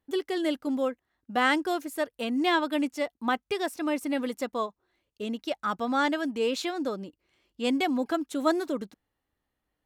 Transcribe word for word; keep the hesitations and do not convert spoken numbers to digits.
വാതിൽക്കൽ നിൽക്കുമ്പോൾ bank officer എന്നെ അവഗണിച്ച് മറ്റ് കസ്റ്റമേഴ്സിനെ വിളിച്ചപ്പോ എനിക്ക് അപമാനവും ദേഷ്യവും തോന്നി. എൻറെ മുഖം ചുവന്നു തുടുത്തു.